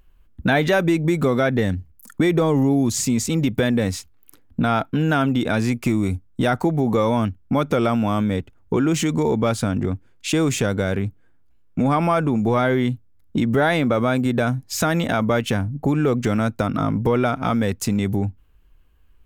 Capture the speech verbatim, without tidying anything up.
Naija big big oga dem wey don rule since independence na Nnamdi Azikiwe, Yakubu Gowon, Murtala Muhammed, Olusegun Obasanjo, Shehu Shagari, Muhammadu Buhari, Ibrahim Babangida, Sani Abacha, Goodluck Jonathan and Bola Ahmed Tinubu.